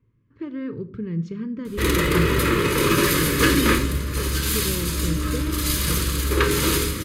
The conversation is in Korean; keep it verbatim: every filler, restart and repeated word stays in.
카페를 오픈한 지 한 달이 됐습니다.